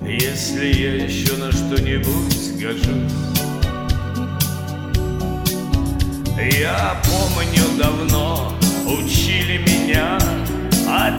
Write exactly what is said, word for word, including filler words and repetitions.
Если я еще на что-нибудь гожусь, я помню, давно учили меня